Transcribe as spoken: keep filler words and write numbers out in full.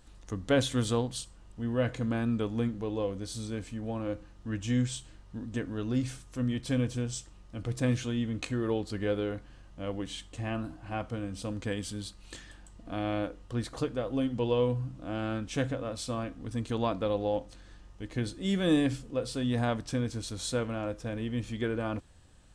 For best results, we recommend a link below. This is if you want to reduce, get relief from your tinnitus, and potentially even cure it altogether, uh, which can happen in some cases. Uh, please click that link below and check out that site. We think you'll like that a lot, because even if, let's say you have a tinnitus of seven out of ten, even if you get it down